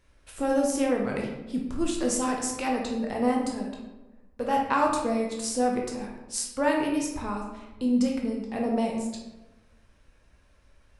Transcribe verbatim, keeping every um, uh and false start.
For the ceremony, he pushed aside the skeleton and entered. But that outraged servitor sprang in his path, indignant and amazed.